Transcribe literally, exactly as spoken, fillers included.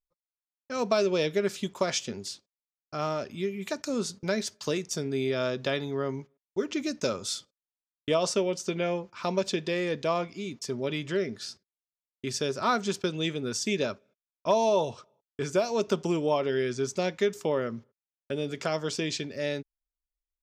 Oh, by the way, I've got a few questions. Uh, you, you got those nice plates in the uh, dining room. Where'd you get those? He also wants to know how much a day a dog eats and what he drinks. He says, I've just been leaving the seat up. Oh, is that what the blue water is? It's not good for him. And then the conversation ends.